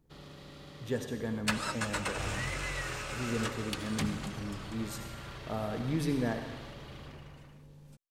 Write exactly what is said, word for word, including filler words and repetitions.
Jester Gundam, and uh, he's imitating him, and, and he's uh, using that